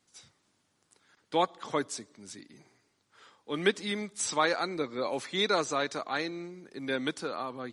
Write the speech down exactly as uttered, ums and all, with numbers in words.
Dort kreuzigten sie ihn. Und mit ihm zwei andere, auf jeder Seite einen, in der Mitte aber